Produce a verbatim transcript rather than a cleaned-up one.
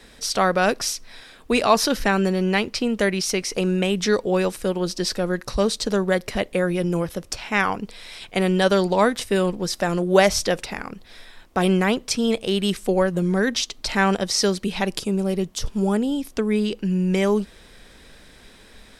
Starbucks. We also found that in nineteen thirty-six, a major oil field was discovered close to the Red Cut area north of town, and another large field was found west of town. By nineteen eighty-four, the merged town of Silsbee had accumulated twenty-three million